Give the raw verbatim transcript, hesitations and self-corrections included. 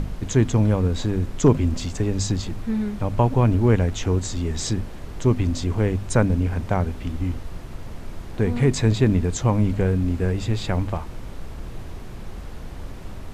最重要的是作品集这件事情，嗯，然后包括你未来求职也是，作品集会占了你很大的比率，对，可以呈现你的创意跟你的一些想法。